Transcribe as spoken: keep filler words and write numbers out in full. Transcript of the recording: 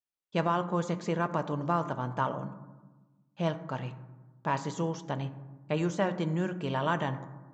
ja valkoiseksi rapatun valtavan talon. Helkkari, pääsi suustani ja jysäytin nyrkillä ladan